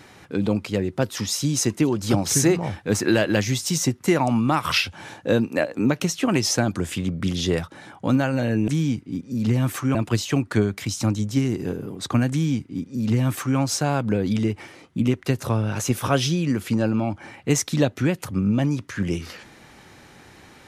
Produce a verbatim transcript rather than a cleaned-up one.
Euh, donc il n'y avait pas de souci, c'était audiencé. Euh, la, la justice était en marche. Euh, ma question, elle est simple, Philippe Bilger. On a dit, il est influent. L'impression que Christian Didier, euh, ce qu'on a dit, il est influençable, il est, il est peut-être assez fragile finalement. Est-ce qu'il a pu être manipulé ?